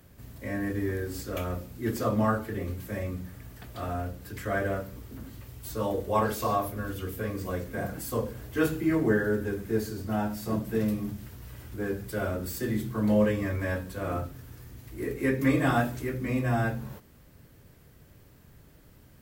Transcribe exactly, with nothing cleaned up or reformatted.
And it is, uh, it's a marketing thing uh, to try to sell water softeners or things like that. So just be aware that this is not something that uh, the city's promoting, and that uh, it, it may not, it may not